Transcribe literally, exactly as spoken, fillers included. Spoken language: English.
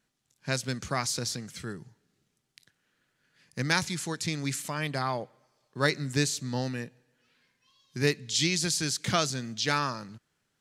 has been processing through. In Matthew fourteen, we find out right in this moment that Jesus' cousin, John,